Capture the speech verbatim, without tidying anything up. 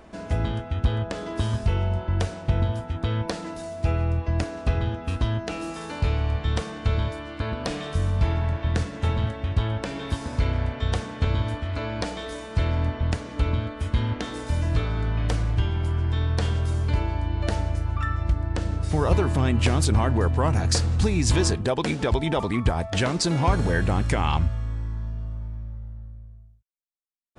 For other fine Johnson Hardware products, please visit w w w dot johnson hardware dot com.